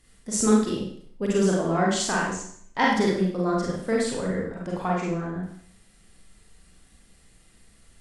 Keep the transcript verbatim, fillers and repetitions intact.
This monkey, which was of a large size, evidently belonged to the first order of the Quadrumana.